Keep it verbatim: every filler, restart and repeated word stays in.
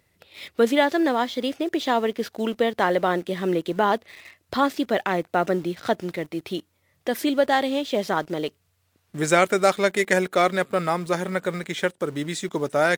वज़ीर-ए-आज़म नवाज शरीफ ने पेशावर के स्कूल पर तालिबान के हमले के बाद फांसी पर आयद पाबंदी खत्म कर दी थी। तफसील बता रहे हैं शहजाद मलिक। वज़ारत दाखिला के एक एहलकार ने अपना नाम जाहिर न करने की शर्त पर बीबीसी को बताया